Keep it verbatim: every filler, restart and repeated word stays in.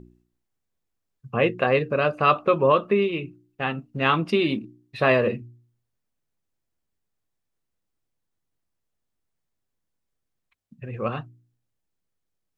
भाई ताहिर फराज साहब तो बहुत ही क्या- नामची शायर है। अरे वाह।